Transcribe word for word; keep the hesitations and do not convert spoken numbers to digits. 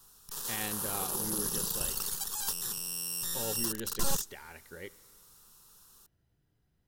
And uh, we were just like, oh, we were just ecstatic, right?